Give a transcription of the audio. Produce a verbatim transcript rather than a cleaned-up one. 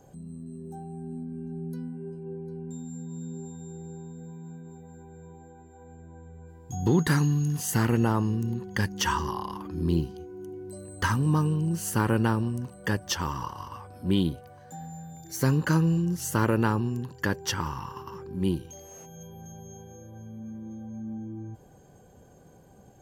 Buddham saranam gacchami, Dhammang saranam gacchami, Sanghang saranam gacchami.